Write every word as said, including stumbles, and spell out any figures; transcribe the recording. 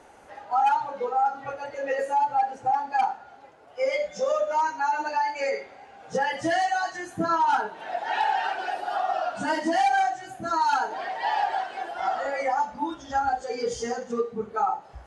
और आप दोनों हाथ ऊपर करके मेरे साथ राजस्थान का एक जोरदार नारा लगाएंगे, जय जय राजस्थान, जय जय राजस्थान। यहाँ गूंज जाना चाहिए शहर जोधपुर का।